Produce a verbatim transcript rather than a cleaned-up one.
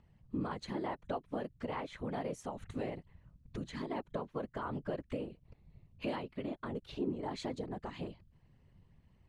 माझ्या लॅपटॉपवर क्रॅश होणारे सॉफ्टवेअर तुझ्या लॅपटॉपवर काम करते हे ऐकणे आणखी निराशाजनक आहे.